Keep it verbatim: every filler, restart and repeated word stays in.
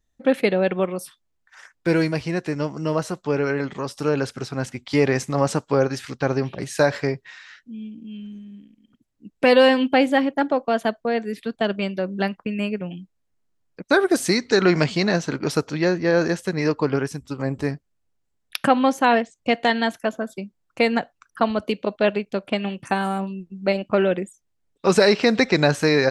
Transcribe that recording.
Prefiero ver borroso. Pero imagínate, no, no vas a poder ver el rostro de las personas que quieres, no vas a poder disfrutar de un paisaje. Mm, Pero en un paisaje tampoco vas a poder disfrutar viendo en blanco y negro. Claro que sí, te lo imaginas, el- o sea, tú ya, ya has tenido colores en tu mente. ¿Cómo sabes qué tal nazcas así? Que na- como tipo perrito que nunca mm, ven colores. O sea, hay gente que nace